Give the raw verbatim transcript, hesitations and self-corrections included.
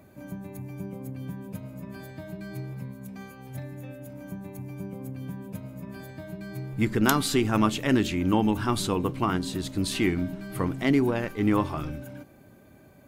You can now see how much energy normal household appliances consume from anywhere in your home.